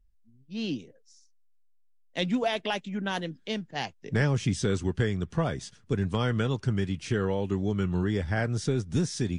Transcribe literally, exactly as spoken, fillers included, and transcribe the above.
years. And you act like you're not in, impacted. Now she says we're paying the price. But Environmental Committee Chair Alderwoman Maria Haddon says this city